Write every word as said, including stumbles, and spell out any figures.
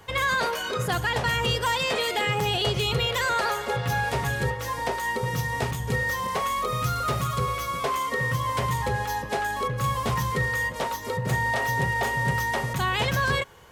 সকাল পাহি গলে জুদা হেই জিমিন